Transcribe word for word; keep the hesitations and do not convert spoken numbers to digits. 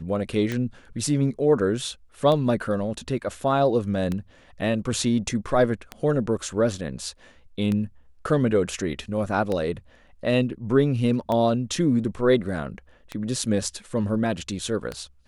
On one occasion, receiving orders from my colonel to take a file of men and proceed to Private Hornibrook's residence in Kermode Street, North Adelaide, and bring him on to the parade ground to be dismissed from Her Majesty's service.